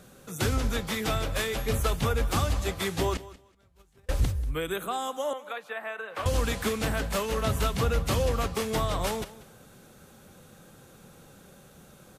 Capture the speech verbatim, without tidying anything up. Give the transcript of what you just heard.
जिंदगी हाँ एक सफर कांच की बोतल मेरे ख्वाबों का शहर थोड़ी कुन है थोड़ा सब्र थोड़ा दुआओं